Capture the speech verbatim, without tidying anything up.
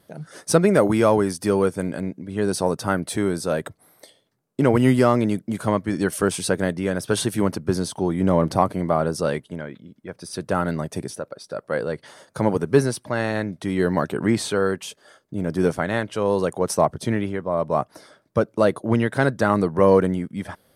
Yeah. Something that we always deal with, and, and we hear this all the time too, is like, you know, when you're young and you, you come up with your first or second idea, and especially if you went to business school, you know what I'm talking about, is like, you know, you, you have to sit down and like take it step by step, right? Like come up with a business plan, do your market research, you know, do the financials, like what's the opportunity here, blah, blah, blah. But like when you're kind of down the road and you, you've